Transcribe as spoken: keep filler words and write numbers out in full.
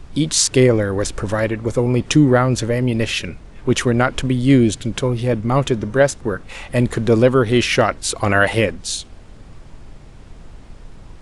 Each scaler was provided with only two rounds of ammunition, which were not to be used until he had mounted the breastwork and could deliver his shots on our heads.